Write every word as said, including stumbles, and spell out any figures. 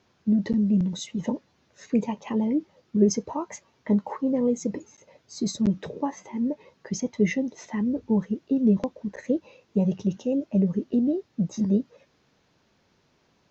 nous donne les noms suivants. Frida Kahlo, Rosa Parks et Queen Elizabeth. Ce sont les trois femmes que cette jeune femme aurait aimé rencontrer et avec lesquelles elle aurait aimé dîner.